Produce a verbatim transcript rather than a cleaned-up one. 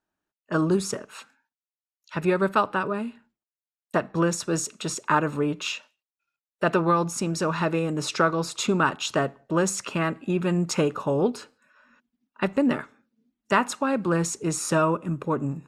elusive. Have you ever felt that way? That bliss was just out of reach? That the world seems so heavy and the struggles too much that bliss can't even take hold? I've been there. That's why bliss is so important.